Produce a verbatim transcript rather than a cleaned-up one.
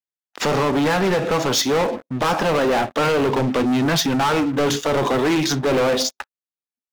Ferroviari de professió, va treballar per a la Companyia Nacional dels Ferrocarrils de l'Oest.